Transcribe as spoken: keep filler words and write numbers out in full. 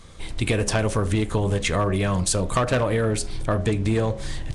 to get a title for a vehicle that you already own. So car title errors are a big deal.